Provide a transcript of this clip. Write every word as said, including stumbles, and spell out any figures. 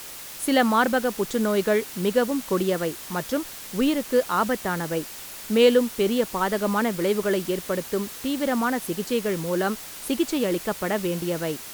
சில மார்பக புற்றுநோய்கள் மிகவும் கொடியவை மற்றும் உயிருக்கு ஆபத்தானவை, மேலும் பெரிய பாதகமான விளைவுகளை ஏற்படுத்தும் தீவிரமான சிகிச்சைகள் மூலம் சிகிச்சையளிக்கப்பட வேண்டியவை.